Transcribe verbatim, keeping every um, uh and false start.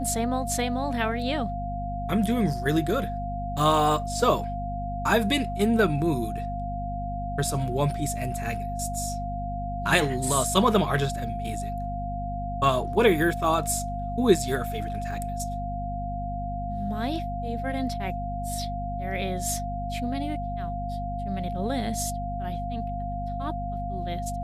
Same old, same old. How are you? I'm doing really good. Uh, so, I've been in the mood for some One Piece antagonists. Yes. I love, some of them are just amazing. Uh, what are your thoughts? Who is your favorite antagonist? My favorite antagonist, there is too many to count, too many to list, but I think at the top of the list